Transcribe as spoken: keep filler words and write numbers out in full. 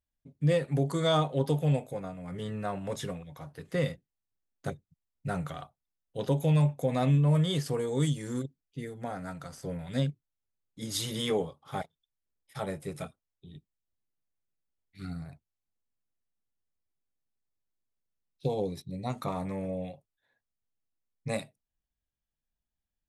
で、僕が男の子なのはみんなもちろん分かってて、だ、なんか、男の子なのにそれを言うっていう、まあなんかそのね、いじりを、はい、されてたっていう。はい。そうですね。なんかあの、ね、